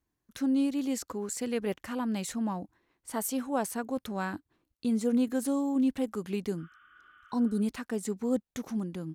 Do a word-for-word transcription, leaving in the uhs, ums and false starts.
सावथुननि रिलिजखौ सेलेब्रेट खालामनाय समाव सासे हौवासा गथ'आ इनजुरनि गोजौनिफ्राय गोग्लैदों। आं बिनि थाखाय जोबोद दुखु मोनदों।